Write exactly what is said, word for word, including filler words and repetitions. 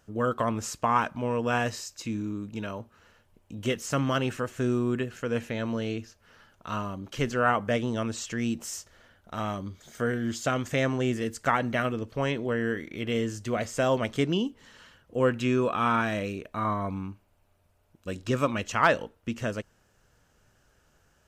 work on the spot more or less to, you know, get some money for food for their families. Um, kids are out begging on the streets. Um, for some families, it's gotten down to the point where it is, do I sell my kidney or do I, um, like give up my child? Because like,